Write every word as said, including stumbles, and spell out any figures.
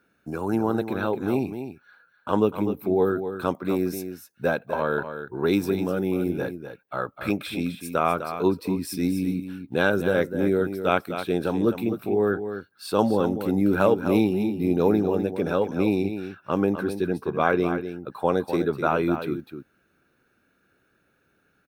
know anyone that can help me? I'm looking for companies that are raising money, that are pink sheet stocks, O T C, NASDAQ, New York Stock Exchange. I'm looking for someone. Can you help me? Do you know anyone that can help me? I'm interested in providing a quantitative value to